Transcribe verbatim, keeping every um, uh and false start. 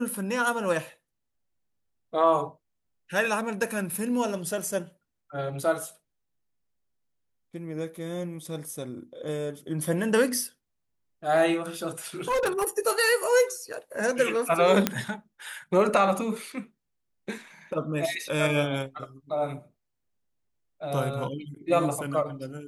الفنية عمل واحد. اه. هل العمل ده كان فيلم ولا مسلسل؟ آه، مسلسل. الفيلم ده كان مسلسل. آه الفنان ده ويجز. ايوه شاطر. هذا المفتي طبيعي يبقى ويجز يعني، هذا المفتي. انا قلت انا قلت على طول. طب ماشي. ماشي. آه... آه. آه. طيب هقول لك ايه يلا مثلا. فكرت.